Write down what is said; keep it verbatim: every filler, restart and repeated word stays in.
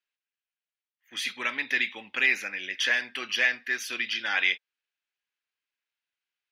Fu sicuramente ricompresa nelle cento gentes originarie.